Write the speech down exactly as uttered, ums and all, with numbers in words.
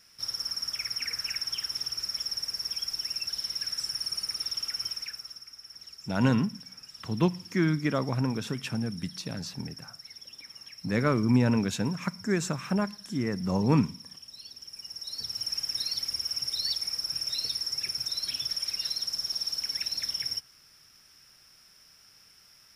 나는 도덕교육이라고 하는 것을 전혀 믿지 않습니다. 내가 의미하는 것은 학교에서 한 학기에 넣은